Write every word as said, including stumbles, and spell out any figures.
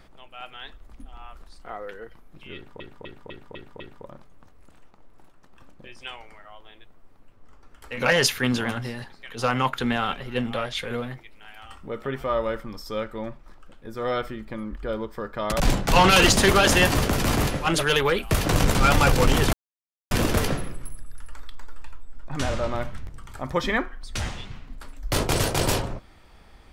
Not bad, mate. Uh, just... Oh, there you go. It's really quiet, quiet, quiet, quiet, quiet, quiet. There's no one where I landed. The guy has friends around here, because I knocked him out. He didn't die straight away. We're pretty far away from the circle. Is it alright if you can go look for a car? Oh no, there's two guys there. One's really weak. Well, my body is... I'm out of ammo. I'm pushing him.